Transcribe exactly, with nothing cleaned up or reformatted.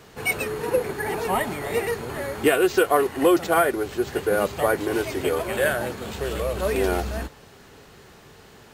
Behind me, right? Yeah, this uh, our low tide was just about five minutes ago. Yeah, it's been pretty low. Yeah.